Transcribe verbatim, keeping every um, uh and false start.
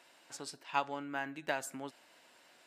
اساس توانمندی دستمزد